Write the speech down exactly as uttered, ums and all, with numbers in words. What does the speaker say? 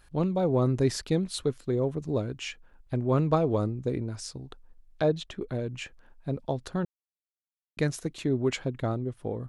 One by one they skimmed swiftly over the ledge, and one by one they nestled, edge to edge, and alternately against the cube which had gone before.